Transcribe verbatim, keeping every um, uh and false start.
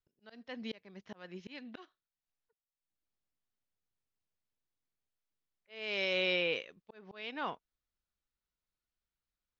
No entendía qué me estaba diciendo. Eh, pues bueno,